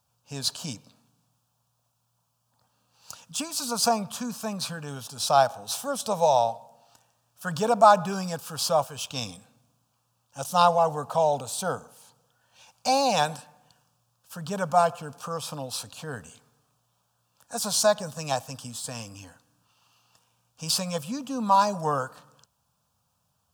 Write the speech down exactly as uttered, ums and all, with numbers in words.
his keep. Jesus is saying two things here to his disciples. First of all, forget about doing it for selfish gain. That's not why we're called to serve. And forget about your personal security. That's the second thing I think he's saying here. He's saying, if you do my work